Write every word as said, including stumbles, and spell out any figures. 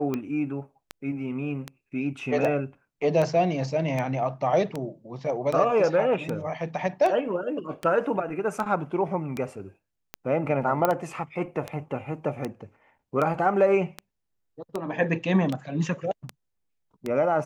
اول ايده، ايد يمين في ايد ايه ده شمال. ايه ده ثانية ثانية، يعني قطعته وس- اه وبدأت يا تسحب باشا. منه حتة حتة. ايوه ايوه، قطعته وبعد كده سحبت روحه من جسده. فاهم؟ كانت اه عماله تسحب حته في حته في حته في حته. وراحت عامله ايه؟ بص انا بحب الكيمياء، ما تخلينيش اكره. يا جدع